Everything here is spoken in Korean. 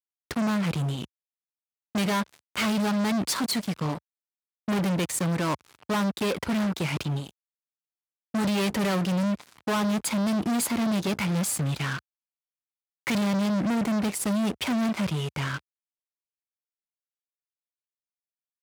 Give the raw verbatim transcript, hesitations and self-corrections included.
도망하리니 내가 다윗 왕만 쳐 죽이고 모든 백성으로 왕께 돌아오게 하리니 무리의 돌아오기는 왕이 찾는 이 사람에게 달렸습니다. 그리하면 모든 백성이 평안하리이다.